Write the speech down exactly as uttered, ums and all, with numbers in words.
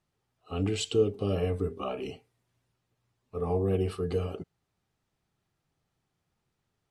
understood by everybody, but already forgotten.